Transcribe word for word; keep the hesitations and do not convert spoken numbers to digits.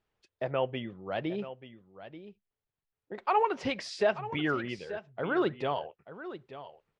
M L B ready. M L B ready. I don't want to take Seth Beer either. Seth I really Beer don't. I really don't.